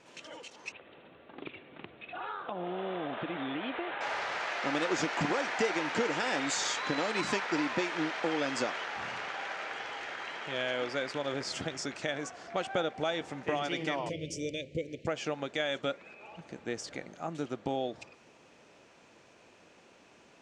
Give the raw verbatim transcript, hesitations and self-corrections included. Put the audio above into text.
Oh, did he leave it? I mean, it was a great dig and good hands. Can only think that he'd beaten all ends up. Yeah, it was, it was one of his strengths again. It's much better play from Brian again, coming to the net, putting the pressure on Mageia. But look at this, getting under the ball.